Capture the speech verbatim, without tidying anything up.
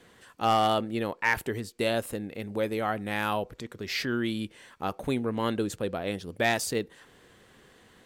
um, you know, after his death and, and where they are now, particularly Shuri, uh, Queen Ramonda, who's played by Angela Bassett.